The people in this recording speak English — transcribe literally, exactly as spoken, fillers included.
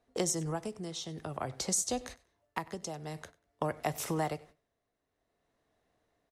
is in recognition of artistic, academic, or athletic